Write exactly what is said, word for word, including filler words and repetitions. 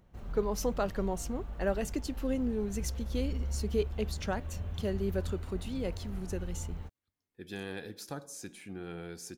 Commençons par le commencement. Alors, est-ce que tu pourrais nous expliquer ce qu'est Abstract? Quel est votre produit et à qui vous vous adressez? Eh bien, Abstract, c'est une, c'est